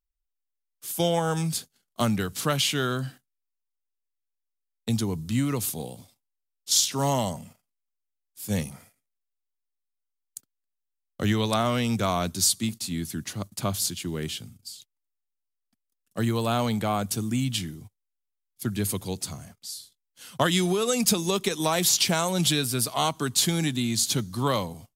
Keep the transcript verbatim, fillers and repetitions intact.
formed under pressure into a beautiful, strong thing. Are you allowing God to speak to you through tr- tough situations? Are you allowing God to lead you through difficult times? Are you willing to look at life's challenges as opportunities to grow